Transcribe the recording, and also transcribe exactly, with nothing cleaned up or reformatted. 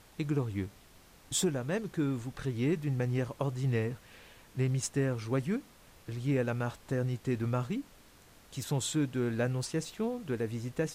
et glorieux. Ceux-là même que vous priez d'une manière ordinaire, les mystères joyeux liés à la maternité de Marie, qui sont ceux de l'Annonciation, de la Visitation,